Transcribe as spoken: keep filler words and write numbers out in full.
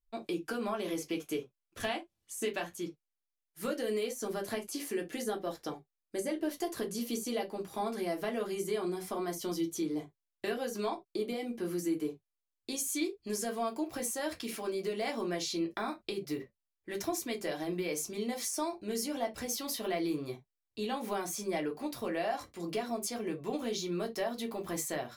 et comment les respecter. Prêt? C'est parti! Vos données sont votre actif le plus important, mais elles peuvent être difficiles à comprendre et à valoriser en informations utiles. Heureusement, I B M peut vous aider. Ici, nous avons un compresseur qui fournit de l'air aux machines un et deux. Le transmetteur M B S mille neuf cents mesure la pression sur la ligne. Il envoie un signal au contrôleur pour garantir le bon régime moteur du compresseur.